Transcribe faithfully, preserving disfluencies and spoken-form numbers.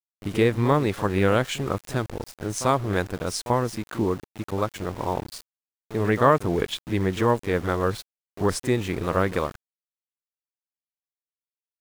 He gave money for the erection of temples and supplemented as far as he could the collection of alms, in regard to which the majority of members were stingy and irregular.